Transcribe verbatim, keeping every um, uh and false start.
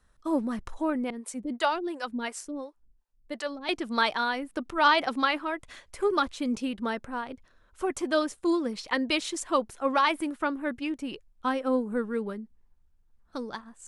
Oh, my poor Nancy, the darling of my soul, the delight of my eyes, the pride of my heart, too much indeed my pride, for to those foolish, ambitious hopes arising from her beauty I owe her ruin. Alas,